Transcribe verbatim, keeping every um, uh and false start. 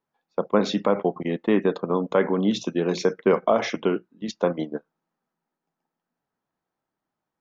Sa principale propriété est d'être un antagoniste des récepteurs H de l'histamine.